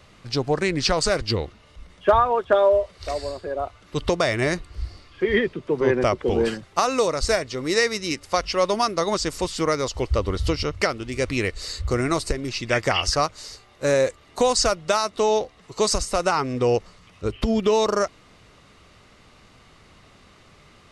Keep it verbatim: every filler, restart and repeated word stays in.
Sergio Porrini, ciao Sergio. Ciao, ciao, ciao, buonasera. Tutto bene? Sì, tutto bene, tutto, tutto bene. Allora Sergio, mi devi dire, faccio la domanda come se fossi un radioascoltatore, sto cercando di capire con i nostri amici da casa eh, cosa ha dato, cosa sta dando eh, Tudor